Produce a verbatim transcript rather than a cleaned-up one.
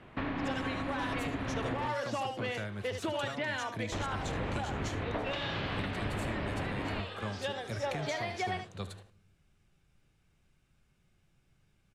It's going down. Big time. In het interview met de krant erkent dat